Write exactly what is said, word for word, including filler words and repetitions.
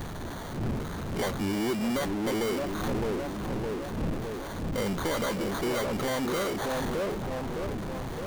like you would not believe. And quite obviously I can climb too.